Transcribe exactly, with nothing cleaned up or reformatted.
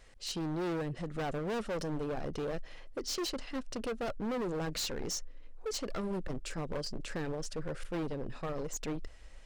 She knew, and had rather revelled in the idea, that she should have to give up many luxuries, which had only been troubles and trammels to her freedom in Harley Street.